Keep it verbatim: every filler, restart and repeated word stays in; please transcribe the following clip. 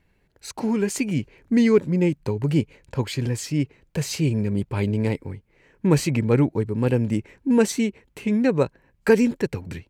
School ꯑꯁꯤꯒꯤ ꯃꯤꯑꯣꯠ-ꯃꯤꯅꯩ ꯇꯧꯕꯒꯤ ꯊꯧꯁꯤꯜ ꯑꯁꯤ ꯇꯁꯦꯡꯅ ꯃꯤꯄꯥꯏꯅꯤꯡꯉꯥꯏ ꯑꯣꯏ꯫ ꯃꯁꯤꯒꯤ ꯃꯔꯨꯑꯣꯏꯕ ꯃꯔꯝꯗꯤ ꯃꯁꯤ ꯊꯤꯡꯅꯕ ꯀꯔꯤꯝꯇ ꯇꯧꯗ꯭ꯔꯤ꯫